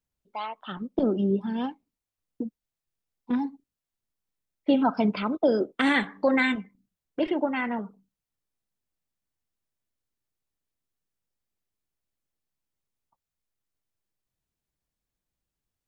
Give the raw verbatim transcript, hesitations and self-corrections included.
Ta thám tử gì hả? À, phim hoạt hình thám tử à, Conan. Biết phim Conan không?